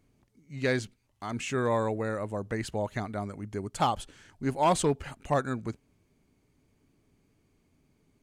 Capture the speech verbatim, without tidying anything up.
you guys, I'm sure, are aware of our baseball countdown that we did with Topps. We've also p- partnered with